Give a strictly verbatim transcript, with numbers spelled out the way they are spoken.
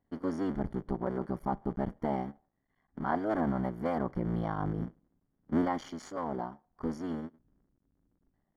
così per tutto quello che ho fatto per te. Ma allora non è vero che mi ami. Mi lasci sola, così?